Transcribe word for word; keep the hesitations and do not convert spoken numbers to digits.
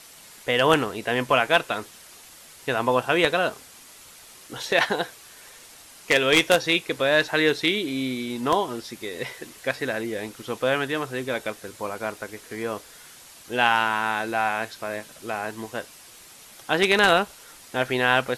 Pero bueno, y también por la carta. Que tampoco sabía, claro. O sea, que lo hizo así, que podía haber salido así y no, así que casi la haría. Incluso podría haber metido más allí que la cárcel por la carta que escribió la, la, ex, la ex mujer. Así que nada, al final pues